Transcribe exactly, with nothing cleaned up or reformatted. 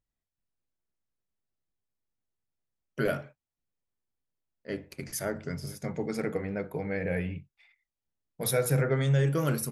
Claro, e- exacto, entonces tampoco se recomienda comer ahí. O sea, se recomienda ir con el estómago